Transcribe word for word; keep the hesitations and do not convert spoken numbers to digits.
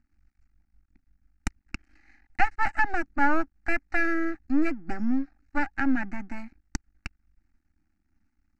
Eƒe amakpawo katã nye gbemu ƒe amadede.